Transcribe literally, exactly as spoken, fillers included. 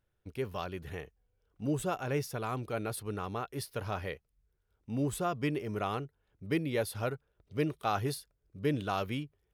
کے والد ہیں۔ موسیٰ علیہ السلام کا نسب نامہ اس طرح ہے: موسیٰ بن عمران بن یَصْہَر بن قاہِث بن لاوی